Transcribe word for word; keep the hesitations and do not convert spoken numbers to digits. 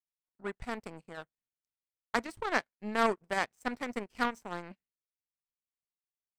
repenting here. I just want to note that sometimes in counseling,